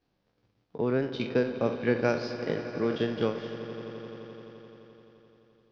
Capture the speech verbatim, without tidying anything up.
Orange chicken, paprikas and Rogan Josh.